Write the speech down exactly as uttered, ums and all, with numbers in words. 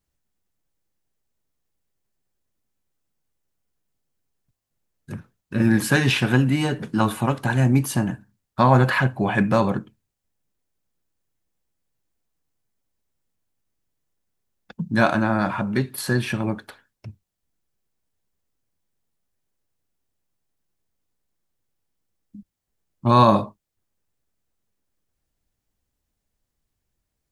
السيد الشغال ديت لو اتفرجت عليها مية سنة هقعد اضحك واحبها برضه. لا، انا حبيت السيد الشغال اكتر. اه.